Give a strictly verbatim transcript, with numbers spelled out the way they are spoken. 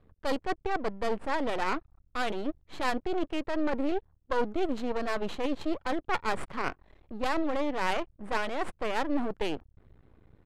कलकत्त्याबद्दलचा लढा आणि शांतिनिकेतनमधील बौद्धिक जीवनाविषयीची अल्प आस्था यामुळे राय जाण्यास तयार नव्हते.